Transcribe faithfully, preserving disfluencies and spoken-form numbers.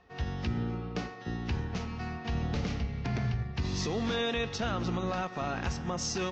So many times in my life I ask myself